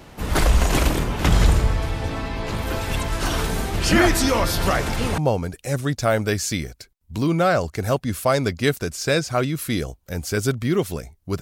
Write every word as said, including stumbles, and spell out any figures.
Meteor strike! Moment every time they see it. Blue Nile can help you find the gift that says how you feel and says it beautifully with